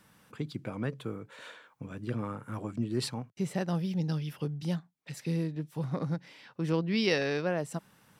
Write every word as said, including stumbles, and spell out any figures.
prix qui permettent, euh, on va dire, un, un revenu décent. C'est ça, d'en vivre, mais d'en vivre bien. Parce que pour... aujourd'hui, euh, voilà, ça...